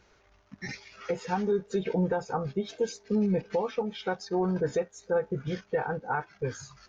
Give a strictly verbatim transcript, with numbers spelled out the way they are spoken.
Es handelt sich um das am dichtesten mit Forschungsstationen besetzte Gebiet der Antarktis.